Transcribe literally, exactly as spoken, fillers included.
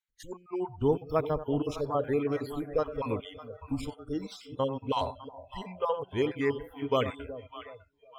চুন্নু ডোমকাটা পৌরসভা railway sweeper colony দুশো তেইশ নং ব্লক তিন নং রেলগেট ফুলবাড়ি।